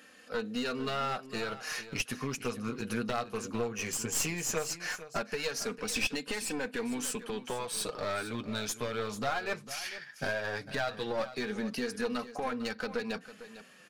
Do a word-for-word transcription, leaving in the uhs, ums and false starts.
diena ir iš tikrųjų šitos dvi datos glaudžiai susijusios. Apie jas ir pasišnekėsime, apie mūsų tautos liūdną istorijos dalį. Gedulo ir vilties diena, ko niekada ne,